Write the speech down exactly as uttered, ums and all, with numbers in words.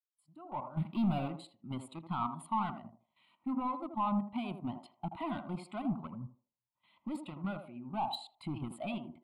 its door emerged Mister Thomas Harmon, who rolled upon the pavement, apparently strangling. Mister Murphy rushed to his aid,